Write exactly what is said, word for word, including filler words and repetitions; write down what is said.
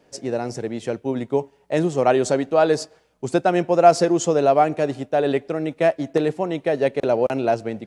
y darán servicio al público en sus horarios habituales. Usted también podrá hacer uso de la banca digital electrónica y telefónica, ya que elaboran las veinticuatro